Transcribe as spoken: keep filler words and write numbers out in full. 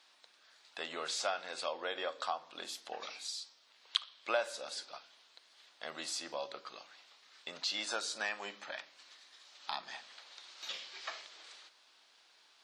that your Son has already accomplished for us. Bless us, God, and receive all the glory. In Jesus' name we pray. Amen.